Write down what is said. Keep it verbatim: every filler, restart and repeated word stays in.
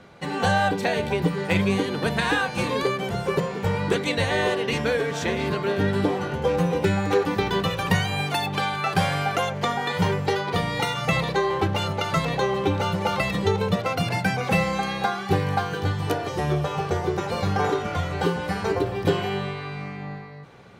Love taking, taking without you, looking at a deeper shade of blue.